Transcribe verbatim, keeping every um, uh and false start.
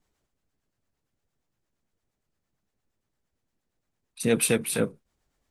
Siap, siap, siap.